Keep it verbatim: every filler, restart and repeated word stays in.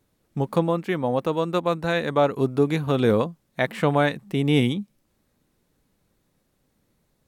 মুখ্যমন্ত্রী মমতা বন্দ্যোপাধ্যায় এবার উদ্যোগী হলেও একসময় তিনিই